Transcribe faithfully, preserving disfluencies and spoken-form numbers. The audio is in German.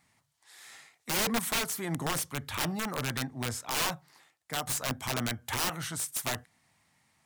Ebenfalls wie in Großbritannien oder den U S A gab es ein parlamentarisches Zwei